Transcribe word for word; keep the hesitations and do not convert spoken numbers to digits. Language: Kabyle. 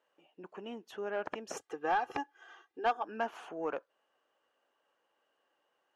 Nekkni netturar timsetbeɛt neɣ ma affur.